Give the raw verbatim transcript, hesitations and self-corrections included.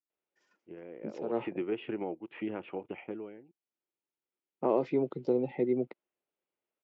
ياه! هو بصراحة. سيدي بشر موجود فيها شواطئ حلوة يعني؟ آه، آه، في ممكن تعملي الناحية دي ممكن